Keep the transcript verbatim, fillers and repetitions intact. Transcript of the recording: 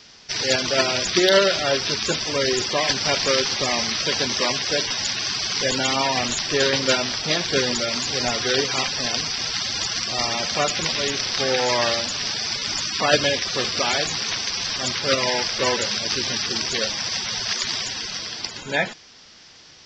And uh, here I just simply salt and peppered some chicken drumsticks, and now I'm searing them, pan searing them in a very hot pan, uh, approximately for five minutes per side until golden, as you can see here. Next,